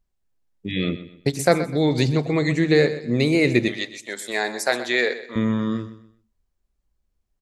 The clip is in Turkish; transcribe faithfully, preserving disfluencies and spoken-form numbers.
Hımm. Peki sen bu zihin okuma gücüyle neyi elde edebileceğini düşünüyorsun? Yani sence, ımm